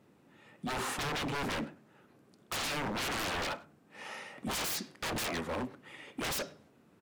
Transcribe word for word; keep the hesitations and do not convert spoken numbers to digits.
You're fully given. I will. Yes, about your vote. Yes,